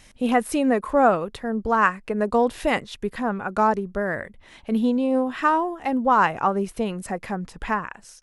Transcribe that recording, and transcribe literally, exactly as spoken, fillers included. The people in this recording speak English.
He had seen the crow turn black and the goldfinch become a gaudy bird, and he knew how and why all these things had come to pass.